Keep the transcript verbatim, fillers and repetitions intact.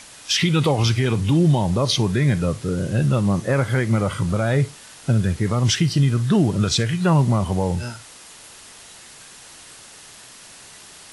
Schiet het toch eens een keer op doel, man. Dat soort dingen. Dat, uh, hè, dan, dan erger ik me dat gebrei. En dan denk ik, waarom schiet je niet op doel? En dat zeg ik dan ook maar gewoon. Ja.